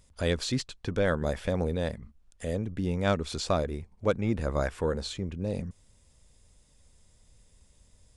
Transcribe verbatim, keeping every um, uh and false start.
I have ceased to bear my family name, and, being out of society, what need have I for an assumed name?